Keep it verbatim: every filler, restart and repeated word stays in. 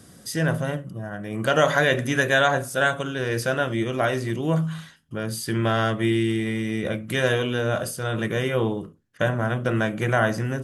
نفسنا فاهم يعني نجرب حاجة جديدة كده. الواحد الصراحة كل سنة بيقول عايز يروح، بس ما بيأجلها، يقول لا السنة اللي جاية، وفاهم هنفضل نأجلها. عايزين